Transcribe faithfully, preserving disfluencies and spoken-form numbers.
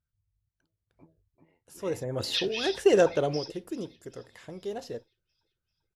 そうですね。まあ、小学生だったらもうテクニックとか関係なしで